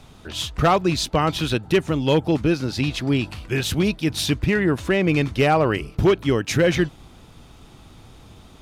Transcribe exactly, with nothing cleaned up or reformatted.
proudly sponsors a different local business each week. This week, it's Superior Framing and Gallery. Put your treasured